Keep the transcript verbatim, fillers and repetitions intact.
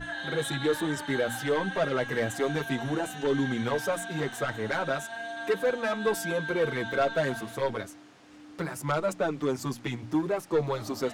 Recibió su inspiración para la creación de figuras voluminosas y exageradas que Fernando siempre retrata en sus obras, plasmadas tanto en sus pinturas como en sus